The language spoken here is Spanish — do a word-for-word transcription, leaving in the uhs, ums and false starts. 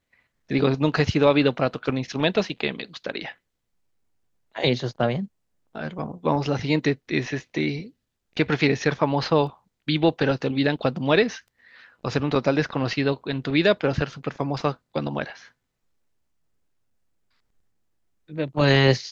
Te digo, nunca he sido ávido para tocar un instrumento, así que me gustaría. Eso está bien. A ver, vamos, vamos, la siguiente es este, ¿qué prefieres, ser famoso vivo pero te olvidan cuando mueres? ¿O ser un total desconocido en tu vida pero ser súper famoso cuando mueras? Pues